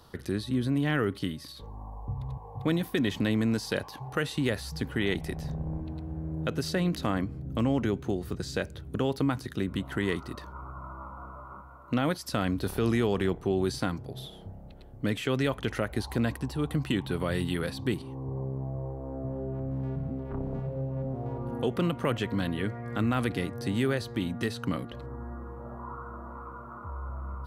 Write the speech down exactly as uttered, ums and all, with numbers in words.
characters using the arrow keys. When you're finished naming the set, press yes to create it. At the same time, an audio pool for the set would automatically be created. Now it's time to fill the audio pool with samples. Make sure the Octatrack is connected to a computer via U S B. Open the project menu and navigate to U S B disk mode.